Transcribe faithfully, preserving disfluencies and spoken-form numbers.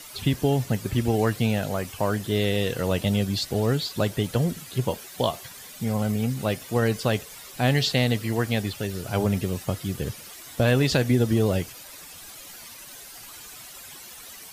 people, like the people working at like Target or like any of these stores, like they don't give a fuck. You know what I mean? Like where it's like, I understand if you're working at these places, I wouldn't give a fuck either. But at least I'd be able to be like,